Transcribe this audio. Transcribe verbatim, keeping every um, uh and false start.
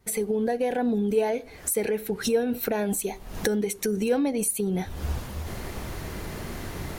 la Segunda Guerra Mundial se refugió en Francia, donde estudió medicina.